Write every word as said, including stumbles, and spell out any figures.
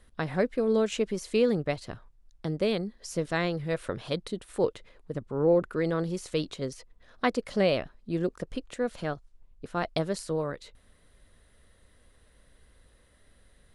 I hope your lordship is feeling better." And then, surveying her from head to foot, with a broad grin on his features, "I declare you look the picture of health, if I ever saw it."